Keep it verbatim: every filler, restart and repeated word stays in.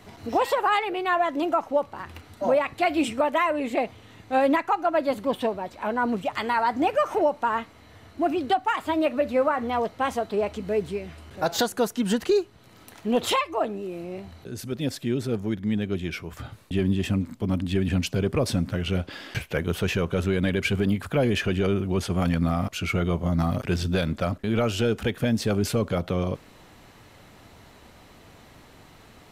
Głosowali mi na ładnego chłopa, o. bo jak kiedyś gadały, że e, na kogo będzie zgłosować, a ona mówi, a na ładnego chłopa. Mówi, do pasa niech będzie ładny, a od pasa to jaki będzie. A Trzaskowski brzydki? No czego nie? Zbytniewski Józef, wójt gminy Godziszów. dziewięćdziesiąt, ponad dziewięćdziesiąt cztery procent, także tego, co się okazuje, najlepszy wynik w kraju, jeśli chodzi o głosowanie na przyszłego pana prezydenta. Raz, że frekwencja wysoka, to